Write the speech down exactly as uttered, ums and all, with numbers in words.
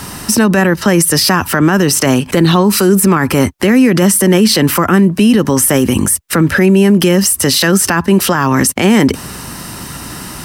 There's no better place to shop for Mother's Day than Whole Foods Market. They're your destination for unbeatable savings, from premium gifts to show-stopping flowers and